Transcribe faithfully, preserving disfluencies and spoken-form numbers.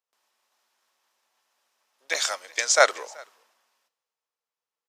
Déjame pensarlo.